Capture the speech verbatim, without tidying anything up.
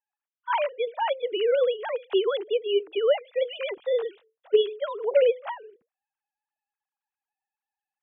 I have decided to be really nice to you and give you two extra chances. Please don't worry, Sam.